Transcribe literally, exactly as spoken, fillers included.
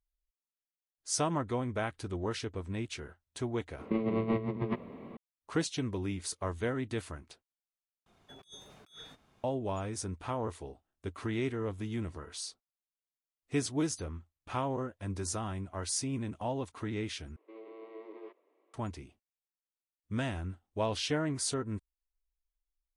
Some are going back to the worship of nature, to Wicca. Christian beliefs are very different. All-wise and powerful, the creator of the universe. His wisdom, power and design are seen in all of creation. twenty. Man, while sharing certain